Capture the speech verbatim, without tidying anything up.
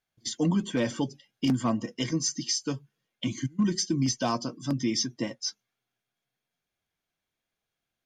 Het is ongetwijfeld een van de ernstigste en gruwelijkste misdaden van deze tijd.